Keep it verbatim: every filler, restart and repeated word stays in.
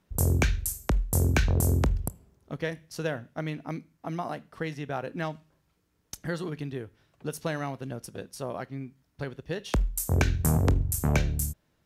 Okay, so there. I mean, I'm, I'm not like crazy about it. Now, here's what we can do. Let's play around with the notes a bit. So I can play with the pitch.